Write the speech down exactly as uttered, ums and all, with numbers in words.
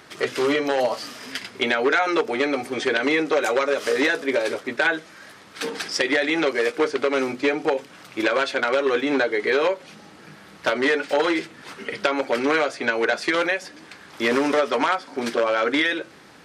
Estuvimos inaugurando, poniendo en funcionamiento la guardia pediátrica del hospital. Sería lindo que después se tomen un tiempo y la vayan a ver lo linda que quedó. También hoy estamos con nuevas inauguraciones y en un rato más, junto a Gabriel,